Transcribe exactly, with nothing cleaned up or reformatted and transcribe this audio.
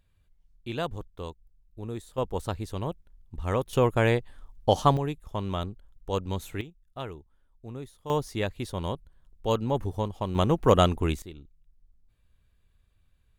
ইলা ভট্টক ঊনৈশ শ পঁচাশী চনত ভাৰত চৰকাৰে অসামৰিক সন্মান পদ্মশ্ৰী আৰু ঊনৈশ শ ছিয়াশী চনত পদ্মভূষণ সন্মানো প্ৰদান কৰিছিল।